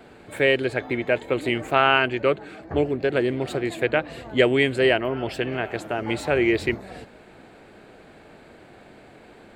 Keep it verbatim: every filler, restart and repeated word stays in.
fet les activitats pels infants i tot, molt content, la gent molt satisfeta, i avui ens deia, no, el mossèn en aquesta missa, diguéssim,